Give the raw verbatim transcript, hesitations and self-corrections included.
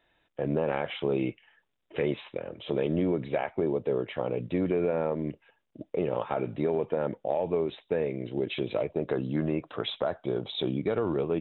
and then actually face them. So they knew exactly what they were trying to do to them, you know, how to deal with them, all those things, which is, I think, a unique perspective. So you get a really